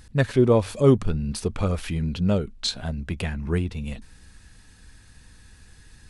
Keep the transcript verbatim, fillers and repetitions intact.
Nekhludoff opened the perfumed note and began reading it.